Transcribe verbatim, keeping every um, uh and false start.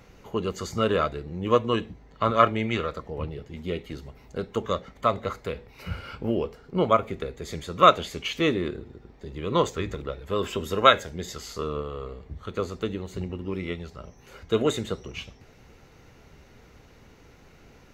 ходятся снаряды. Ни в одной армии мира такого нет, идиотизма. Это только в танках Т. Вот. Ну, марки Т. Т семьдесят два, Т шестьдесят четыре, Т девяносто и так далее. Это все взрывается вместе с... Хотя за Т девяносто не буду говорить, я не знаю. Т восемьдесят точно.